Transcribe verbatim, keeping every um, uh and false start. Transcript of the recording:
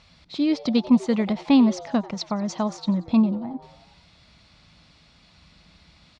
She used to be considered a famous cook as far as Helston opinion went.